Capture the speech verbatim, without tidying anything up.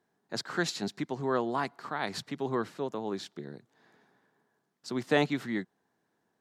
as Christians, people who are like Christ, people who are filled with the Holy Spirit. So we thank you for your